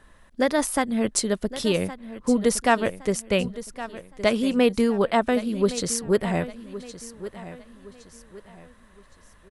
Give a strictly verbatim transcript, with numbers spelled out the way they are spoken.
Let us send her to the fakir who discovered this thing, that he may do whatever he wishes with her.